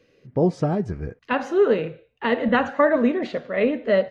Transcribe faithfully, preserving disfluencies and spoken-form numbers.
both sides of it. Absolutely. I, that's part of leadership, right? That